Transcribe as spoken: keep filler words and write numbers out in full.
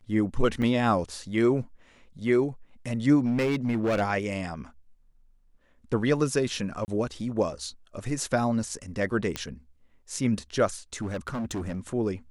You put me out, you, you, and you made me what I am." The realization of what he was, of his foulness and degradation, seemed just to have come to him fully.